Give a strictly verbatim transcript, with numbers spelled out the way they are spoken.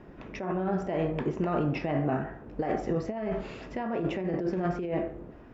dramas that is not in trend mah like 我现在现在 in trend 的都是那些